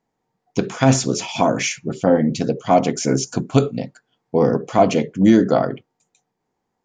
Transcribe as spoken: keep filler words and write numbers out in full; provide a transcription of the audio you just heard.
The press was harsh, referring to the projects as "Kaputnik" or "Project Rearguard".